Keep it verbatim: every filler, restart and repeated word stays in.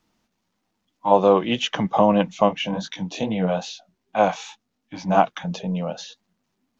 Although each component function is continuous, "f" is not continuous.